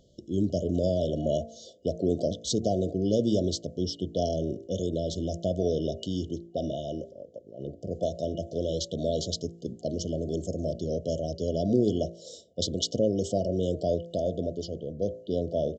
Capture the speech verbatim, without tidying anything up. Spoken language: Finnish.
ympäri maailmaa ja kuinka sitä niin kuin leviämistä pystytään erinäisillä tavoilla kiihdyttämään niin propagandakoneistomaisesti tämmöisillä niin informaatio-operaatioilla ja muilla, esimerkiksi trollifarmien kautta, automatisoitujen bottien kautta,